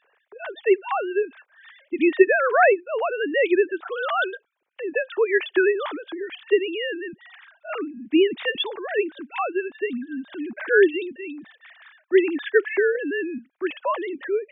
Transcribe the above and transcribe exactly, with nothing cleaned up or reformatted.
Uh, stay positive. If you sit down and write a lot of the negative that's going on, that's what you're studying on, that's what you're sitting in, and um, be intentional in writing some positive things and some encouraging things, reading scripture and then responding to it.